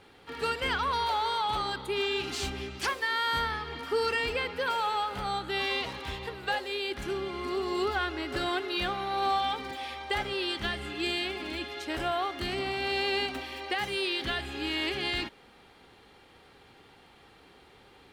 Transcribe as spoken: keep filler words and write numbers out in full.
گل آتیش تنم کوره داغه، ولی تو همه دنیا دریغ از یک چراغه، دریغ از یک